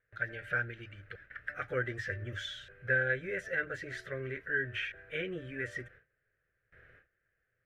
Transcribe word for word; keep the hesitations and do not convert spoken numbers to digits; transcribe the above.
kanyang family dito. According sa news, the U S Embassy strongly urged any U S citizen